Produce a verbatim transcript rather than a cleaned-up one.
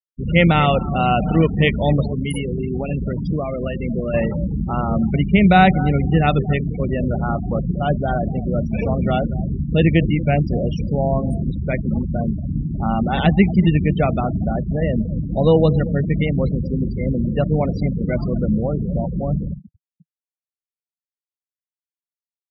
He came out, uh, threw a pick almost immediately, went in for a two-hour lightning delay, um, but he came back and, you know, he did have a pick before the end of the half, but besides that, I think he had some strong drive, played a good defense, a strong, respected defense. Um, I, I think he did a good job bouncing back today, and although it wasn't a perfect game, it wasn't a seamless game, and we definitely want to see him progress a little bit more as a sophomore.